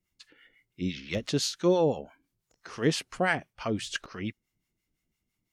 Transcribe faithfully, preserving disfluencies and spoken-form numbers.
is yet to score. Chris Pratt posts creep